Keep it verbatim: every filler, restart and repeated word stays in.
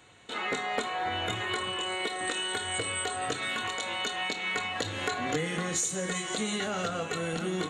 मेरे सर की आबरू